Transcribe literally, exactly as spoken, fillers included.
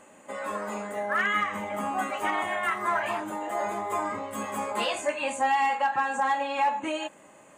Isagi sa kapansani abdi